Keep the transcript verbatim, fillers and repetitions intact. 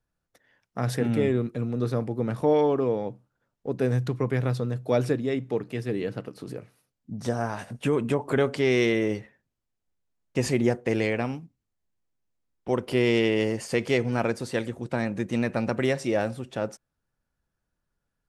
hacer que Mm, el, el mundo sea un poco mejor o, o tenés tus propias razones, ¿cuál sería y por qué sería esa red social? ya, yo, yo creo que, que sería Telegram, porque sé que es una red social que justamente tiene tanta privacidad en sus chats